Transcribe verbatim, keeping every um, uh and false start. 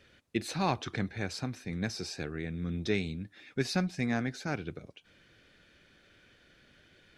It's hard to compare something necessary and mundane with something I'm excited about.